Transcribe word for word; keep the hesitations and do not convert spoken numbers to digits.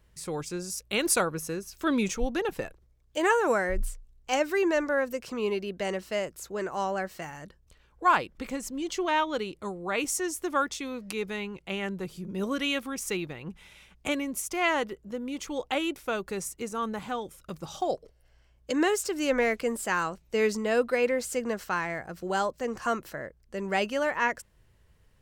resources and services for mutual benefit. In other words, every member of the community benefits when all are fed. Right, because mutuality erases the virtue of giving and the humility of receiving, and instead, the mutual aid focus is on the health of the whole. In most of the American South, there's no greater signifier of wealth and comfort than regular access